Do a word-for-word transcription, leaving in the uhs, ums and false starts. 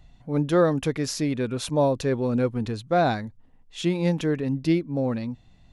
When Durham took his seat at a small table and opened his bag, she entered in deep mourning,